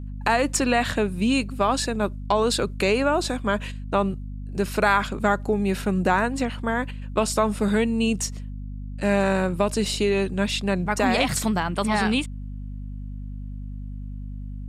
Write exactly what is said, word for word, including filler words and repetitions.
uit te leggen wie ik was en dat alles oké okay was, zeg maar, dan de vraag waar kom je vandaan, zeg maar, was dan voor hun niet uh, wat is je nationaliteit? Waar kom je echt vandaan? Dat ja. was het niet.